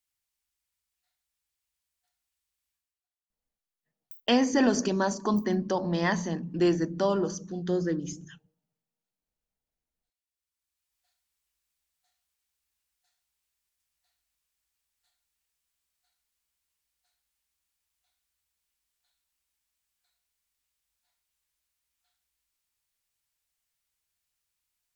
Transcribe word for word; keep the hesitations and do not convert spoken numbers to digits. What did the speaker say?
Es de los que más contento me hacen desde todos los puntos de vista.